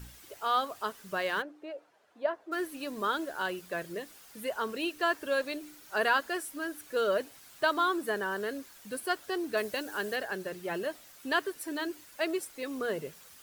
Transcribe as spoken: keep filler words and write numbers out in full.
آو اکھ بیان تہِ یتھ منٛز یہِ منٛگ آیہِ کرنہٕ زِ امریکہ ترٛٲوِن عراقس منٛز قٲد تمام زنانن دُستتھن گھنٹن انٛدر انٛدر یَلہٕ نتہٕ ژھٕنن أمِس تِم مٲرِتھ۔